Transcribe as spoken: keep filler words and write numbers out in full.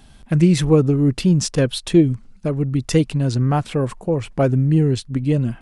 And these were the routine steps too, that would be taken as a matter of course by the merest beginner.